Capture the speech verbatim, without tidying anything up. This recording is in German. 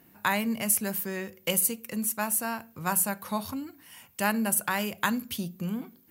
Ein Esslöffel Essig ins Wasser, Wasser kochen, dann das Ei anpieken,